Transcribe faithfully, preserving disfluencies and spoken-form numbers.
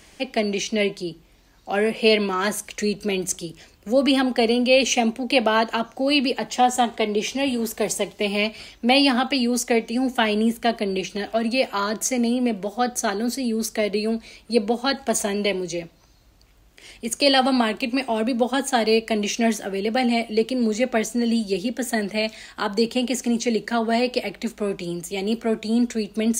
Conditioner की और hair mask treatments की, वो भी हम करेंगे। शैम्पू के बाद आप कोई भी अच्छा सा कंडीशनर यूज़ कर सकते हैं। मैं यहाँ पे यूज़ करती हूँ फाइनीस का कंडीशनर, और ये आज से नहीं, मैं बहुत सालों से यूज़ कर रही हूँ, ये बहुत पसंद है मुझे। इसके अलावा मार्केट में और भी बहुत सारे कंडीशनर्स अवेलेबल हैं, लेकिन मुझे पर्सनली यही पसंद है। आप देखें कि इसके नीचे लिखा हुआ है कि एक्टिव प्रोटीन्स, यानी प्रोटीन ट्रीटमेंट्स